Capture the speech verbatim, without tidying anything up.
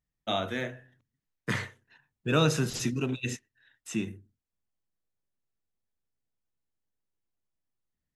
No, te? Però sono sicuro che... Sì.